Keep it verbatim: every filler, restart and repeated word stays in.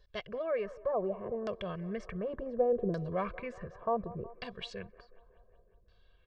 That glorious sprawl we had out on Mister Maybe's ranch in the Rockies has haunted me ever since.